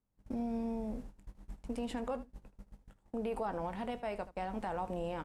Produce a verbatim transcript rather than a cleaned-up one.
อืมจริงๆฉันก็คงดีกว่าเนอะถ้าได้ไปกับแกตั้งแต่รอบนี้อ่ะ